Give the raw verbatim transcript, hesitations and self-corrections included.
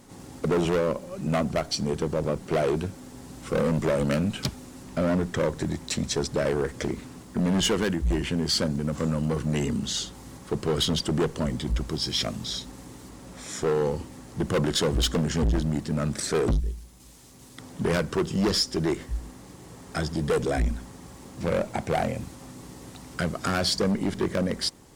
Others were not vaccinated but applied for employment. I want to talk to the teachers directly. The Ministry of Education is sending up a number of names for persons to be appointed to positions for the Public Service Commission, which is meeting on Thursday. They had put yesterday as the deadline for applying. I've asked them if they can extend